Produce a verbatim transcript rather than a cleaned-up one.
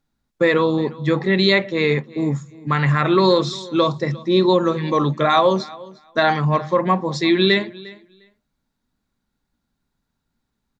pero yo creería que uf, manejar los, los testigos, los involucrados de la mejor forma posible